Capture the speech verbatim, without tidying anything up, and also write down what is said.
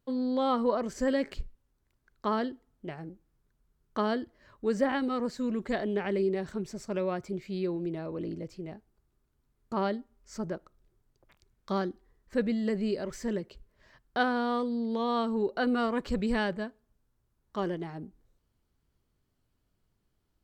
الله أرسلك؟ قال: نعم. قال: وزعم رسولك أن علينا خمس صلوات في يومنا وليلتنا. قال: صدق. قال: فبالذي أرسلك آه الله أمرك بهذا؟ قال: نعم.